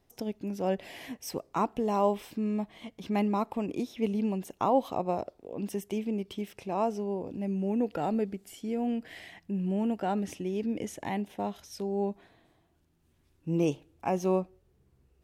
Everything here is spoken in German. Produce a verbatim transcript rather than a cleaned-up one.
drücken soll, so ablaufen. Ich meine, Marco und ich, wir lieben uns auch, aber uns ist definitiv klar, so eine monogame Beziehung, ein monogames Leben ist einfach so, nee, also